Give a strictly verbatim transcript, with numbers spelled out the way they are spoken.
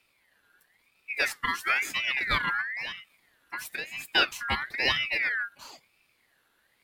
Després de la Segona Guerra Mundial, els tres estats van crear una democràcia.